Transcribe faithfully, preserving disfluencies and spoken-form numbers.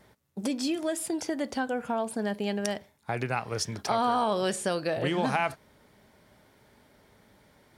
Did you listen to the Tucker Carlson at the end of it? I did not listen to Tucker. Oh, it was so good. We will have